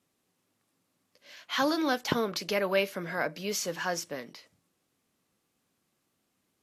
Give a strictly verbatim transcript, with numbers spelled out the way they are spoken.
Helen left home to get away from her abusive husband.